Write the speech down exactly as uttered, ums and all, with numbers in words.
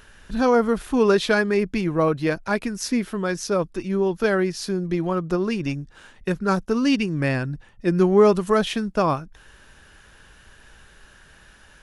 However foolish I may be, Rodya, I can see for myself that you will very soon be one of the leading, if not the leading man, in the world of Russian thought.